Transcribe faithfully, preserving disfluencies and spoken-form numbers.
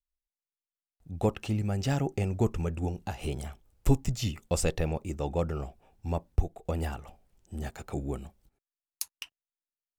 Got Kilimanjaro en got maduong' ahinya. Thoth ji osetemo idho godno ma pok onyalo nyaka kawuono.